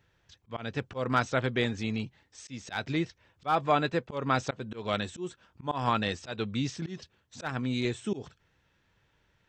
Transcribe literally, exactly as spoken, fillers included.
وانت پرمصرف بنزینی سیصد لیتر و وانت پرمصرف دوگانه سوز ماهانه صد و بیست لیتر سهمیه سوخت.